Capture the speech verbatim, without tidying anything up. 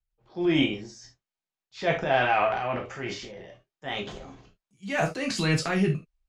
please check that out. I would appreciate it. Thank you. Yeah, thanks, Lance. I had